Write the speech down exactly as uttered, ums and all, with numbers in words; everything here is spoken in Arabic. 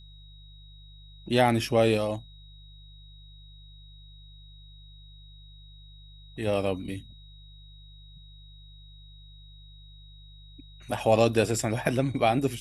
يعني شوية اه. يا ربي. الحوارات دي اساسا الواحد لما يبقى عنده في